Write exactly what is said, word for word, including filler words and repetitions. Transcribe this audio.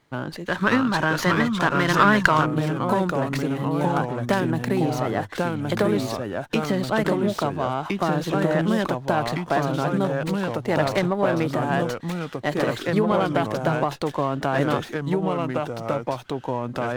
sitä. Mä ymmärrän sitä. sen, että meidän sen, aika on niin kompleksinen ja täynnä kriisejä. Että olisi itse asiassa aika mukavaa vaan sitten nojata taaksepäin ja sanoa, että no tiedäks, en mä voi mitään. Että Jumalan tahto tapahtukoon tai no Jumalan tahto tapahtukoon tai